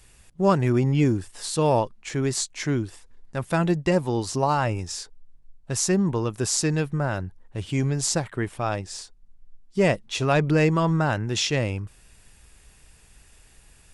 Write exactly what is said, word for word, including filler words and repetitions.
one who in youth sought truest truth and found a devil's lies, a symbol of the sin of man, a human sacrifice. Yet shall I blame on man the shame